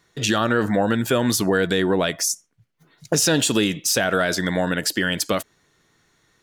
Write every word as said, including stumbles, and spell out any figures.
genre of Mormon films where they were like essentially satirizing the Mormon experience, but